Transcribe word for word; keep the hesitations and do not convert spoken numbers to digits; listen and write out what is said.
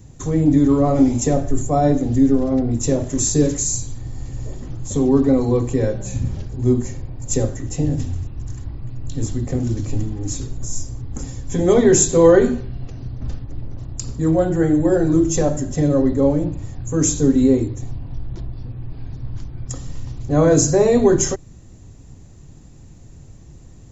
between Deuteronomy chapter five and Deuteronomy chapter six. So we're going to look at Luke chapter ten as we come to the communion service. Familiar story. You're wondering, where in Luke chapter ten are we going? Verse thirty-eight. Now as they were tra-